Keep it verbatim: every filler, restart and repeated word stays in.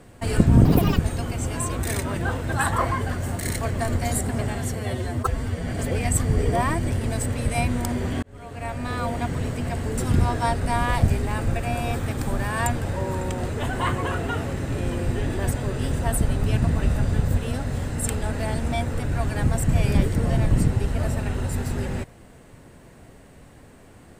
Mayor momento que sea así, pero bueno, este, lo importante es caminar hacia adelante. Nos pide seguridad y nos piden un programa, una política que no abata el hambre temporal o, o eh, las cobijas en invierno, por ejemplo el frío, sino realmente programas que ayuden a los indígenas a reconocer su identidad.